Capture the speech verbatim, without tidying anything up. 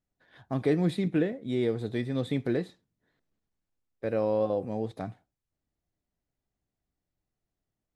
Aunque es muy simple, y os estoy diciendo simples, pero me gustan.